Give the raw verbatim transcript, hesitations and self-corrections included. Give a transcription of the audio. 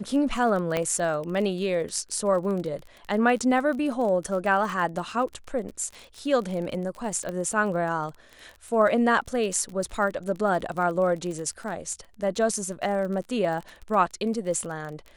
King Pellam lay so many years sore wounded, and might never be whole till Galahad the haut prince healed him in the quest of the Sangreal, for in that place was part of the blood of our Lord Jesus Christ, that Joseph of Arimathea brought into this land,